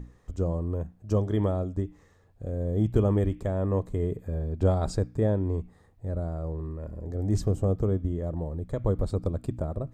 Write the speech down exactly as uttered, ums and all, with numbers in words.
John, John Grimaldi, eh, italo-americano che eh, già a sette anni era un grandissimo suonatore di armonica, poi è passato alla chitarra